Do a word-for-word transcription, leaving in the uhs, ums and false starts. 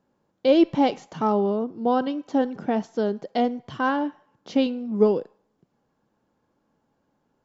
Apex Tower Mornington Crescent and Tah Ching Road